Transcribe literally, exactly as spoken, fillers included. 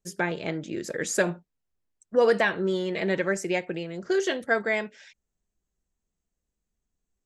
by end users. So what would that mean in a diversity, equity, and inclusion program?